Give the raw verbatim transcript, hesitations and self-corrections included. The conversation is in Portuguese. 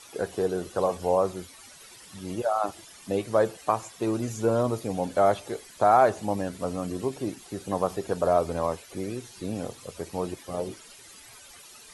aquelas, aquelas vozes de I A, meio que vai pasteurizando, assim, eu acho que tá esse momento, mas não digo que, que isso não vai ser quebrado, né? Eu acho que sim, a tecnologia vai